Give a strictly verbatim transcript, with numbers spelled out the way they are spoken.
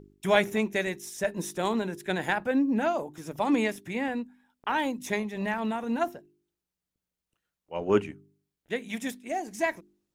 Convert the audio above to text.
Do I think that it's set in stone that it's going to happen? No, because if I'm E S P N, I ain't changing now, not a nothing. Why would you? Yeah, you just, yes, exactly.